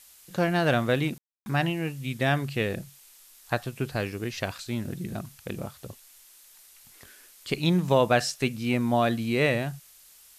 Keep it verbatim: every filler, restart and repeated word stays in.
کاری ندارم، ولی من این رو دیدم که حتی تو تجربه شخصی این رو دیدم خیلی وقتا که این وابستگی مالیه